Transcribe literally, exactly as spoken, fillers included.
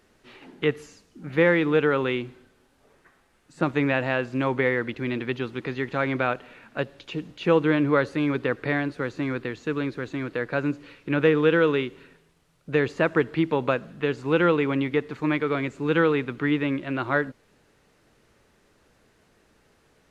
it's very literally something that has no barrier between individuals, because you're talking about a ch- children who are singing with their parents, who are singing with their siblings, who are singing with their cousins. You know, they literally, they're separate people, but there's literally, when you get the flamenco going, it's literally the breathing and the heart.